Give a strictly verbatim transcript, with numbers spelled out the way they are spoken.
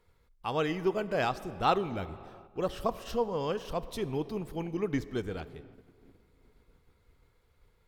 আমার এই দোকানটায় আসতে দারুণ লাগে। ওরা সবসময় সবচেয়ে নতুন ফোনগুলো ডিসপ্লেতে রাখে।